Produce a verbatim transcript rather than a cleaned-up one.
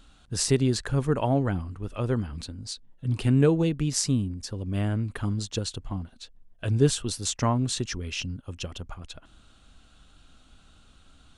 The city is covered all round with other mountains, and can no way be seen till a man comes just upon it. And this was the strong situation of Jotapata.